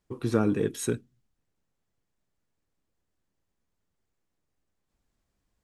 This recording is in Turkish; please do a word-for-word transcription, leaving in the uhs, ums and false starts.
Çok güzeldi hepsi.